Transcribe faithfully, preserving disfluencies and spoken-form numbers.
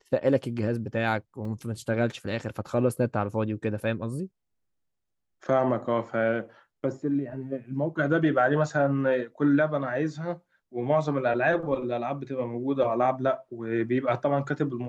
تثقلك الجهاز بتاعك وما تشتغلش في الاخر فتخلص نت على الفاضي وكده، فاهم قصدي؟ فاهمك اه ف بس اللي يعني الموقع ده بيبقى عليه مثلا كل لعبة أنا عايزها، ومعظم الألعاب ولا الألعاب بتبقى موجودة وألعاب لأ، وبيبقى طبعا كاتب